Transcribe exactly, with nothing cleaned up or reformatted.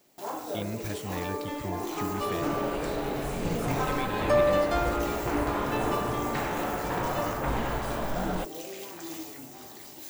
inden personalet gik på juleferie. Jeg mener nemlig den.